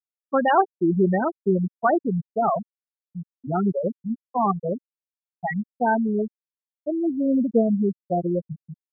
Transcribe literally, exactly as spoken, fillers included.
Podolsky, who now seemed quite himself, younger and stronger, thanked Samuel, and resumed again his study of music.